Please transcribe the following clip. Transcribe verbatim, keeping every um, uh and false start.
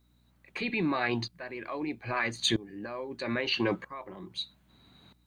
Keep in mind that it only applies to low-dimensional problems.